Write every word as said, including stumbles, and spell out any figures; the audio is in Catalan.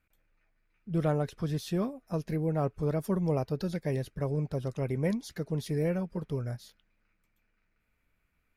Durant l'exposició, el tribunal podrà formular totes aquelles preguntes o aclariments que considere oportunes.